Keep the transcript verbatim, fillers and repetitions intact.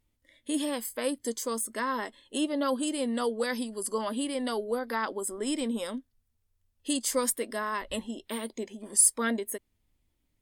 He had faith to trust God, even though he didn't know where he was going. He didn't know where God was leading him. He trusted God and he acted. He responded to